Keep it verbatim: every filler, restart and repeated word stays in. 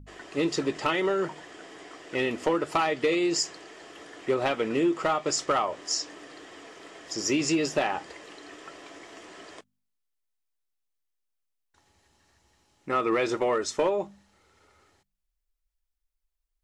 into the timer, and in four to five days you'll have a new crop of sprouts. It's as easy as that. Now the reservoir is full.